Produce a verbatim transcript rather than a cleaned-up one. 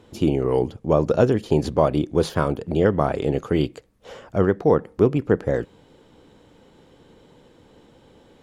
eighteen-year-old, while the other teen's body was found nearby in a creek. A report will be prepared.